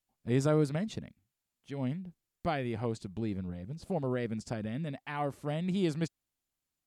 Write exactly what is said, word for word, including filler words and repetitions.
as I was mentioning, joined by the host of Believe in Ravens, former Ravens tight end, and our friend. He is Mister